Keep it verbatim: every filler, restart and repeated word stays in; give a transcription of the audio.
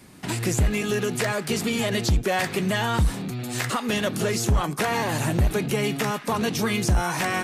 Cause any little doubt gives me energy back, and now I'm in a place where I'm glad I never gave up on the dreams I had.